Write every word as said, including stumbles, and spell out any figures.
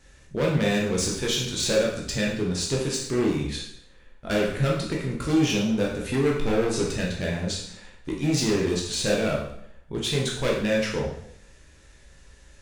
One man was sufficient to set up the tent in the stiffest breeze. I have come to the conclusion that the fewer poles a tent has, the easier it is to set up, which seems quite natural.